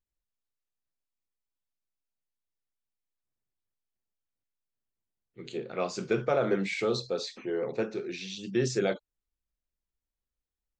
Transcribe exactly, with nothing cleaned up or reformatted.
Ok, alors c'est peut-être pas la même chose parce que en fait J J B c'est la